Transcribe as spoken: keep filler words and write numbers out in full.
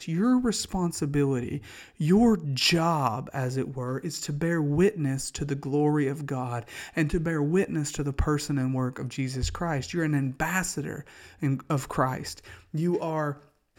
Your responsibility, your job, as it were, is to bear witness to the glory of God and to bear witness to the person and work of Jesus Christ. You're an ambassador of Christ. You are